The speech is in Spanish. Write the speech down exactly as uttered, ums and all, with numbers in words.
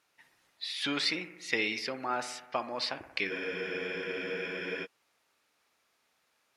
Suzy se hizo más famosa que